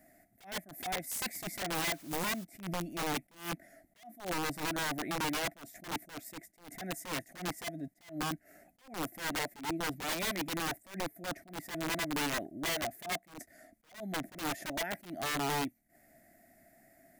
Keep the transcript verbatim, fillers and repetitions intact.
five for five, sixty-seven yards, one T D in the game. Buffalo was a winner over Indianapolis, twenty-four sixteen. Tennessee a twenty-seven to ten win over the Philadelphia Eagles. Miami getting a thirty-four twenty-seven win over the Atlanta Falcons. Baltimore putting a shellacking on the